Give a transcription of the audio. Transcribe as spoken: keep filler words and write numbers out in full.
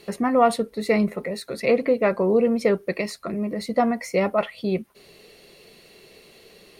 mäluasutus ja infokeskus, eelkõige aga uurimis- ja õppekeskkond, mille südameks jääb arhiiv.